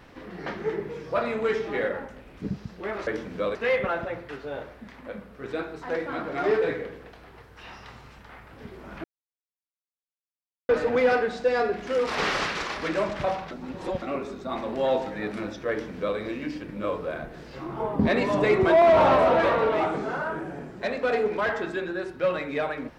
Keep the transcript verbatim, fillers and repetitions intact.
What do you wish here? We have a statement, Billy. Statement, I think, to present. Uh, present the statement, and I'll take it. So we understand the truth. We don't cut notices on the walls of the administration building, and you should know that. Any statement, anybody who marches into this building yelling,